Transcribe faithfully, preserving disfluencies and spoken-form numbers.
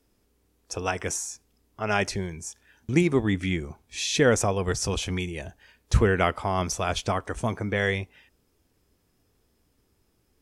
to like us on iTunes, leave a review, share us all over social media, twitter.com slash Dr. Funkenberry.